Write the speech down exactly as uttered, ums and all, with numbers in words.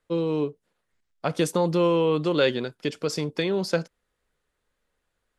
o- a questão do, do lag, né? Porque, tipo assim, tem um certo